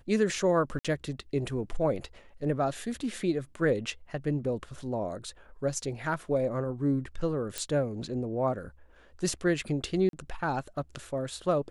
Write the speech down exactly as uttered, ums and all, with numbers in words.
Either shore projected into a point, and about fifty feet of bridge had been built with logs, resting halfway on a rude pillar of stones in the water. This bridge continued the path up the far slope